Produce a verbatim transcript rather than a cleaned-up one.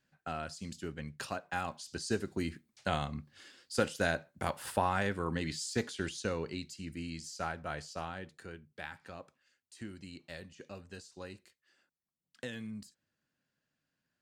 uh, seems to have been cut out specifically um, such that about five or maybe six or so A T Vs side by side could back up to the edge of this lake. And